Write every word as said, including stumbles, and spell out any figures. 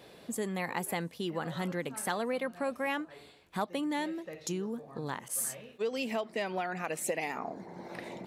in their S M P one hundred Accelerator program, helping them do less. Really help them learn how to sit down.